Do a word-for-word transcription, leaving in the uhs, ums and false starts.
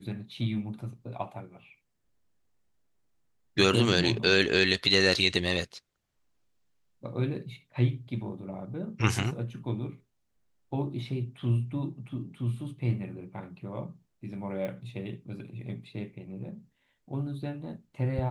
Üzerine çiğ yumurta atarlar. Gördüm Yedim öyle, onu. öyle, öyle pideler yedim, evet. Öyle kayık gibi olur abi. Hı hı. Ortası açık olur. O şey tuzlu tu- tuzsuz peynirdir kanki o. Bizim oraya şey özel- şey, şey peyniri. Onun üzerine tereyağı